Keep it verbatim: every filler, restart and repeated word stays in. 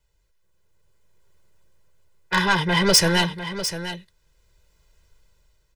Ajá, más emocional, más emocional.